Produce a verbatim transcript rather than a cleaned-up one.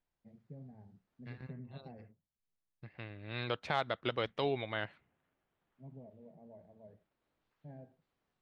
ยังเคี่ยวนานมันอืจะเค็มเข้าไปมอื้อหือรสชาติแบบระเบิดตู้มออกมาระเบิดเลยอร่อยอร่อยแค่